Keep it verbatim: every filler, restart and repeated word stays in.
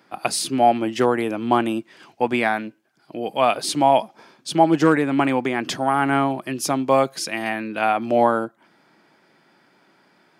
a small majority of the money will be on uh, small small majority of the money will be on Toronto in some books, and uh, more